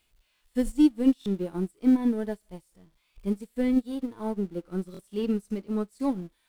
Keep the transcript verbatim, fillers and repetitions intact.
Für sie wünschen wir uns immer nur das Beste, denn sie füllen jeden Augenblick unseres Lebens mit Emotionen